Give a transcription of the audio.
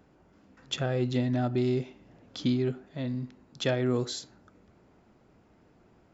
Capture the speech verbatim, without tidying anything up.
Chigenabe Kheer and Gyros